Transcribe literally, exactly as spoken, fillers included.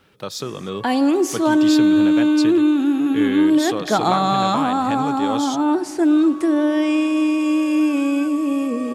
der sidder med, fordi de simpelthen er vant til det. Øh, så, så langt hen ad vejen handler det også